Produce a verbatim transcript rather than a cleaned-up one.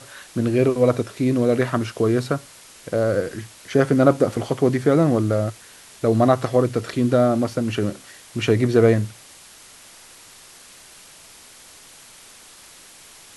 من غير ولا تدخين ولا ريحة مش كويسة. آه، شايف ان انا ابدأ في الخطوة دي فعلا، ولا لو منعت حوار التدخين ده مثلا مش هي- مش هيجيب زباين؟